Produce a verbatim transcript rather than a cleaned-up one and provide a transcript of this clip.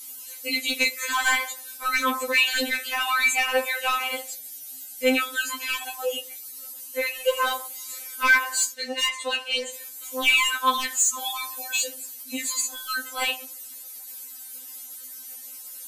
And if you pick the night, or remove three hundred calories out of your diet, then you'll lose an half a week. There you go. Carbs, the next one is plan on smaller portions. Use a smaller plate.